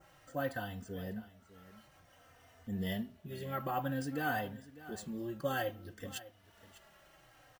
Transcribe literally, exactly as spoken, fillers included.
fly tying thread, and then, using our bobbin as a guide, we'll smoothly glide the pinch.